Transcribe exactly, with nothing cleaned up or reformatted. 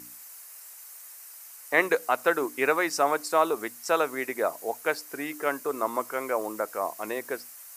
and అతడు ఇరవై సంవత్సరాలు విచ్చలవిడిగా ఒక్క స్త్రీకంటూ నమ్మకంగా ఉండక అనేక